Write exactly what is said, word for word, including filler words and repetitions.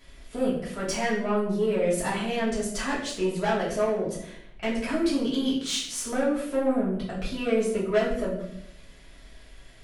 Think, for ten long years a hand has touched these relics old, and coating each, slow-formed, appears the growth of